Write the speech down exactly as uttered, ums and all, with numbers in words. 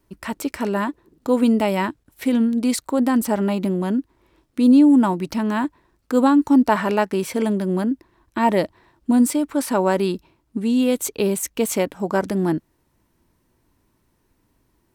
खाथि खाला, गविंदाया film disco dancer नायदोंमोन, बिनि उनाव बिथाङा गोबां घन्टाहालागै सोलोंदोंमोन आरो मोनसे फोसावारि वी एच एस केसेट हगारदोंमोन।